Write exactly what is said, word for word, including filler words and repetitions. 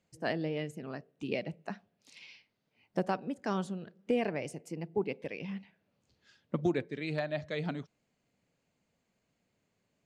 ellei ensin ole tiedettä. Tätä, mitkä on sun terveiset sinne budjettiriiheen? No budjettiriiheen ehkä ihan yksi